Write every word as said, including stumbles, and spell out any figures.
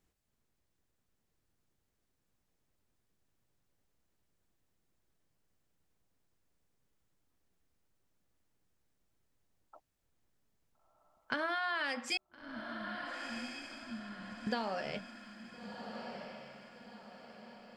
啊，这知道哎。